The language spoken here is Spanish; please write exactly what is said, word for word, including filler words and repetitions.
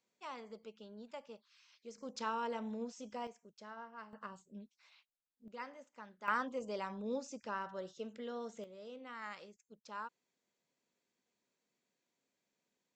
Ya desde pequeñita que yo escuchaba la música, escuchaba a, a s- grandes cantantes de la música, por ejemplo, Selena, escuchaba